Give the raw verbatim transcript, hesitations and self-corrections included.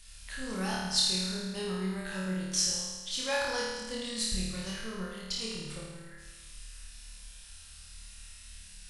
cooler atmosphere, her memory recovered itself. She recollected the newspaper that Herbert had taken from her.